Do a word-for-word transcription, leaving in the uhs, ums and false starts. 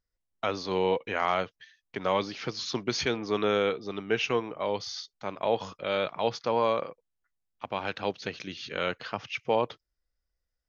Also ja, genau. Also ich versuche so ein bisschen so eine so eine Mischung aus dann auch äh, Ausdauer, aber halt hauptsächlich äh, Kraftsport.